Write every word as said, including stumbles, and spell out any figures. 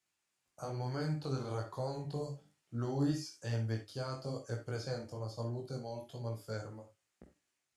Al momento del racconto, Louis è invecchiato e presenta una salute molto malferma.